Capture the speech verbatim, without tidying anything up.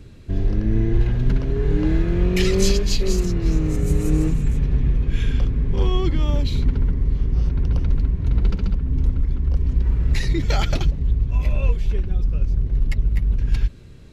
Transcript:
Oh gosh. Oh shit, that was close.